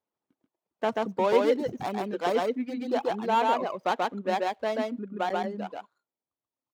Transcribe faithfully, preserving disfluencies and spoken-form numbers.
Das Gebäude ist eine dreiflügelige Anlage aus Wachs und Werkstein mit Walmdach.